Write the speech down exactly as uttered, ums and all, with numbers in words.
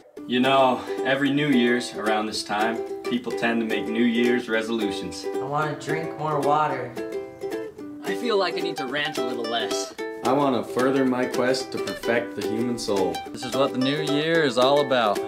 You know, every New Year's around this time, people tend to make New Year's resolutions. I want to drink more water. I feel like I need to rant a little less. I want to further my quest to perfect the human soul. This is what the new year is all about.